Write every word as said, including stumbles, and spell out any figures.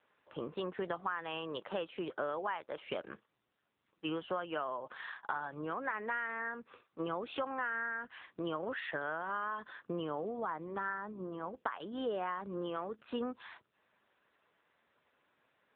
挺进去的话呢，你可以去额外的选，比如说有呃牛腩啊、牛胸啊、牛舌啊、牛丸啊、牛百叶啊、牛筋。